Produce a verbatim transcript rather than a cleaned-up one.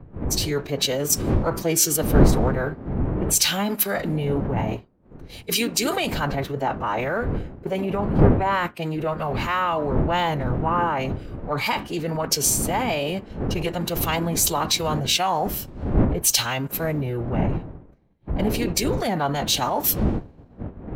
to your pitches or places a first order. It's time for a new way. If you do make contact with that buyer, but then you don't hear back and you don't know how or when or why, or heck, even what to say to get them to finally slot you on the shelf, it's time for a new way. And if you do land on that shelf,